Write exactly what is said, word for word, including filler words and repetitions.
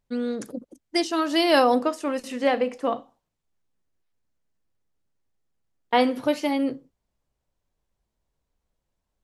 Hum, d'échanger euh, encore sur le sujet avec toi. À une prochaine.